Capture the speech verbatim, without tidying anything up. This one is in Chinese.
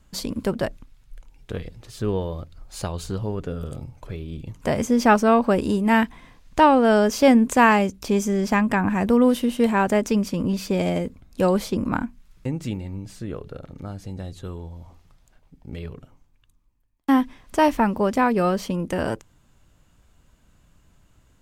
性，对不对？对，这是我小时候的回忆。对，是小时候回忆。那到了现在，其实香港还陆陆续续还要再进行一些游行吗？前几年是有的，那现在就没有了。那在反国教游行的